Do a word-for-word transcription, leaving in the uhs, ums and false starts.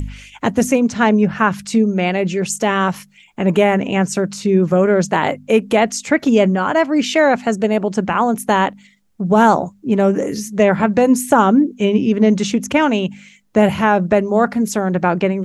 At the same time, you have to manage your staff and, again, answer to voters that it gets tricky. And not every sheriff has been able to balance that well. You know, there have been some, in, even in Deschutes County, that have been more concerned about getting